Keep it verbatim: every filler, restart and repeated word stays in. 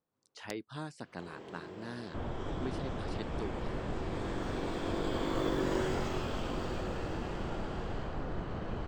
ใช้ผ้าสักหลาดล้างหน้าไม่ใช่ผ้าเช็ดตัว